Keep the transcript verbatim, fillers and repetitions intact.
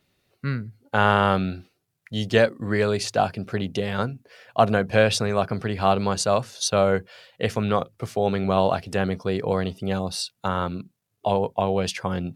Mm. Um, you get really stuck and pretty down. I don't know, personally, like I'm pretty hard on myself. So if I'm not performing well academically or anything else, um, I'll, I'll always try and